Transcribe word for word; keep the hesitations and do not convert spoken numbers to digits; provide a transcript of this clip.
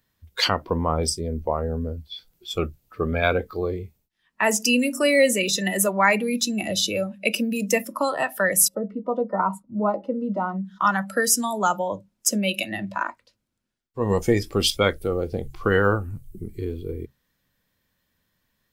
compromise the environment so dramatically. As denuclearization is a wide-reaching issue, it can be difficult at first for people to grasp what can be done on a personal level to make an impact. From a faith perspective, I think prayer is a